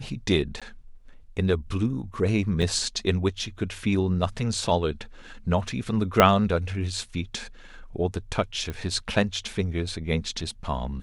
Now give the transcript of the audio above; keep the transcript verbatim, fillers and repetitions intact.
He did. In a blue-grey mist in which he could feel nothing solid, not even the ground under his feet, or the touch of his clenched fingers against his palm.